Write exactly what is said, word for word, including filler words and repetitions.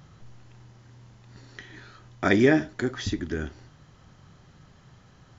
а я как всегда